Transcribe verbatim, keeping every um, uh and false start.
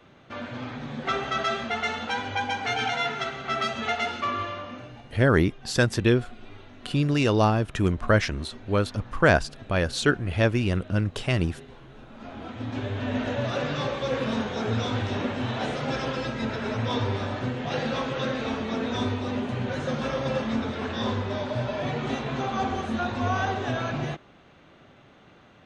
Harry, sensitive, keenly alive to impressions, was oppressed by a certain heavy and uncanny